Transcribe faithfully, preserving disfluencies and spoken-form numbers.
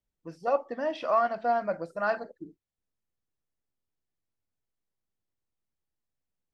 بالظبط ماشي، اه انا فاهمك، بس انا عايزك.